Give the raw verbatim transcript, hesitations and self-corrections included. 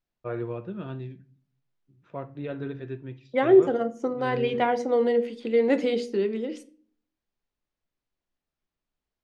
galiba, değil mi? Hani farklı yerleri fethetmek Yani sen istiyorlar. aslında Ee, lidersen onların fikirlerini de değiştirebilirsin.